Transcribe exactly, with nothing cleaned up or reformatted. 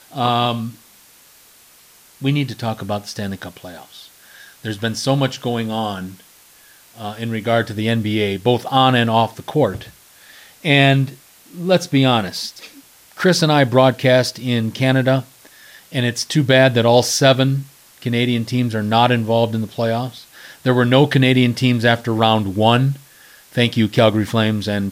Um, we need to talk about the Stanley Cup playoffs. There's been so much going on uh, in regard to the N B A, both on and off the court. And let's be honest, Chris and I broadcast in Canada, and it's too bad that all seven Canadian teams are not involved in the playoffs. There were no Canadian teams after round one. Thank you, Calgary Flames and